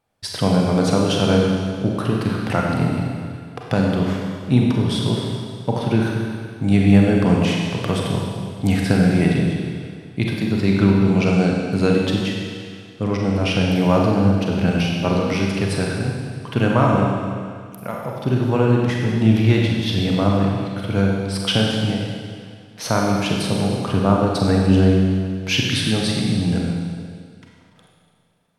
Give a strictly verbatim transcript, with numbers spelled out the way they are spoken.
strony mamy cały szereg ukrytych pragnień, popędów, impulsów, o których nie wiemy bądź po prostu nie chcemy wiedzieć. I tutaj do tej grupy możemy zaliczyć różne nasze nieładne, czy wręcz bardzo brzydkie cechy, które mamy, a o których wolelibyśmy nie wiedzieć, że je mamy i które skrzętnie sami przed sobą ukrywamy, co najwyżej przypisując je innym.